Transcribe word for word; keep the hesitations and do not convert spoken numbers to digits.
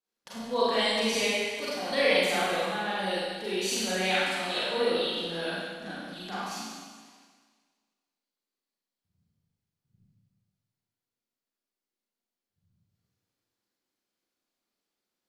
通过跟这些不同的人交流，慢慢的对于性格的养成也会有一定的嗯引导性。